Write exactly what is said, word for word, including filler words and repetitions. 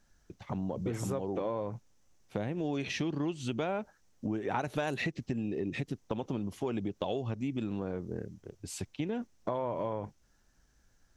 بتحم... بالظبط بيحمروه. اه. فاهم؟ ويحشوا الرز بقى. وعارف بقى الحته ال- الحته الطماطم اللي من فوق اللي بيقطعوها دي بال... بالسكينه. اه اه.